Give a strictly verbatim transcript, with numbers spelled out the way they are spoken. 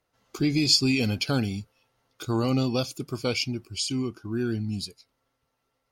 Previously an attorney, Corona left the profession to pursue a career in music.